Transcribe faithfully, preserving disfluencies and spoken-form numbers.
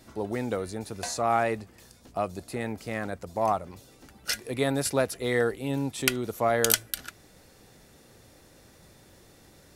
windows into the side of the tin can at the bottom. Again, this lets air into the fire